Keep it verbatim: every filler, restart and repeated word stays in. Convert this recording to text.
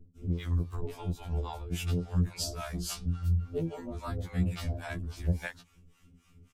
Your proposal polished, organized. Or would like to make an impact with your next